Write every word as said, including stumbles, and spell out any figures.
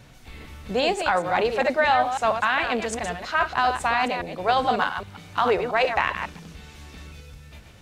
These are ready for the grill, so I am just gonna pop outside and grill them up. I'll be right back.